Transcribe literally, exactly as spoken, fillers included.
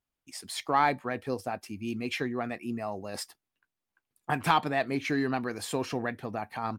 subscribe, red pills dot t v. Make sure you're on that email list. On top of that, make sure you're a member of the social red pill dot com